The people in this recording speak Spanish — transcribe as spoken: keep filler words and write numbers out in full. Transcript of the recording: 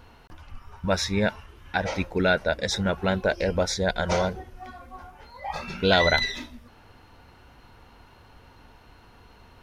Basia articulata es una planta herbácea anual, glabra.